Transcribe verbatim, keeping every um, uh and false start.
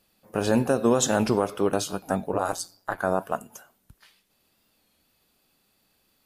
Presenta dues grans obertures rectangulars a cada planta.